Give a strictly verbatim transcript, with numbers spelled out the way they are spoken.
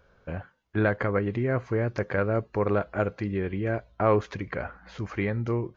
La caballería fue atacada por la artillería austríaca, sufriendo